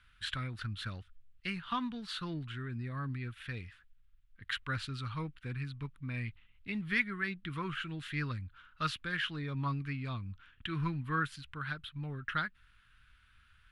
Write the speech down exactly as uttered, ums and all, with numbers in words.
who styles himself a humble soldier in the army of faith, expresses a hope that his book may invigorate devotional feeling, especially among the young, to whom verse is perhaps more attractive.